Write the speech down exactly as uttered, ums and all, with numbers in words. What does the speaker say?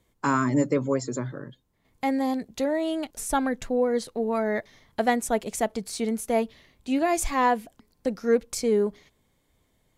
uh, and that their voices are heard. And then during summer tours or events like Accepted Students Day, do you guys have the group to